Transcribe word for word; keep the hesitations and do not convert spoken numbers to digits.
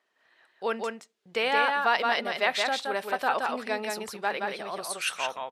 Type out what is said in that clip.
Und, und der, der war immer in der Werkstatt, wo der Vater, Vater auch hingegangen ist, um privat irgendwelche Autos zu schrauben.